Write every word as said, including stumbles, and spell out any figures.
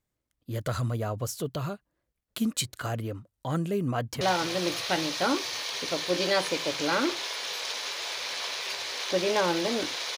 यतः मया वस्तुतः किञ्चित् कार्यम् आन्लैन् माध्यमेन வந்து மிக்ஸ் பண்ணிட்டோம். இப்போ புதினா சேர்த்துக்கலாம். புதினா வந்து